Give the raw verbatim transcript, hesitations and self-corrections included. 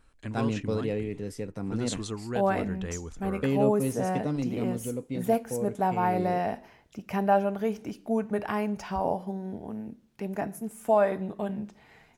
también podría vivir de cierta manera. Meine Große, die ist sechs mittlerweile, die kann da schon richtig gut mit eintauchen und dem Ganzen folgen. Und